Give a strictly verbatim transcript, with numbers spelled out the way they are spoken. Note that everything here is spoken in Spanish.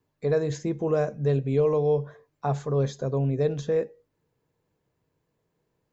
Era discípula del biólogo afroestadounidense